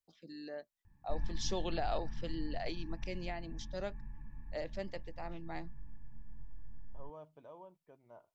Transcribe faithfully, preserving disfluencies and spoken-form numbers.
في ال أو في الشغل أو في ال أي مكان يعني مشترك، آآ، فأنت بتتعامل معاهم؟ هو في الأول كان